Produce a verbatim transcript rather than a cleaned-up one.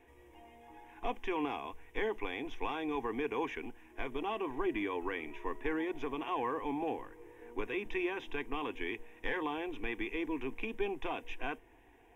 Up till now, airplanes flying over mid-ocean have been out of radio range for periods of an hour or more. With A T S technology, airlines may be able to keep in touch at